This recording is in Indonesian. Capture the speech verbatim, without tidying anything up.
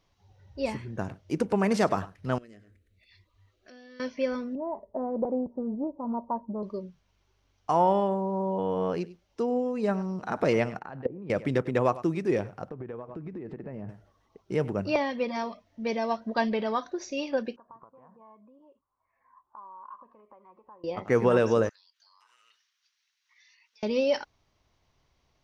Iya. Sebentar. Itu pemainnya siapa namanya? Uh, filmnya uh, dari Suzy sama Park Bo Gum. Oh, itu yang apa ya? Yang ada ini ya, pindah-pindah waktu gitu ya? Atau beda waktu gitu ya ceritanya? Iya, bukan? Iya, beda beda waktu, bukan beda waktu sih, lebih tepatnya. Jadi uh, aku ceritain aja kali ya Oke, boleh, boleh. Jadi